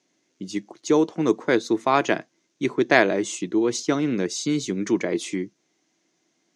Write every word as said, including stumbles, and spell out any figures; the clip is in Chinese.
以及交通的快速发展亦会带来许多相应的新型住宅区。